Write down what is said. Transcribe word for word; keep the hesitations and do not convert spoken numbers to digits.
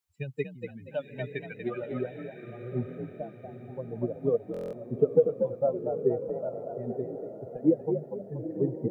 Gente que lamentablemente perdió la vida cuando murió. Y yo creo que responsable de esta gente estaría con